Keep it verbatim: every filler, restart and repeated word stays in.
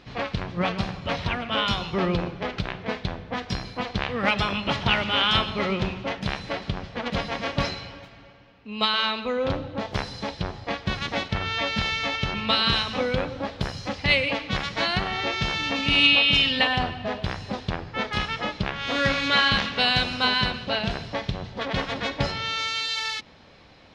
Run on the Paramount broom. Run on the Paramount broom. My broom. My broom. Hey, I love. Remember my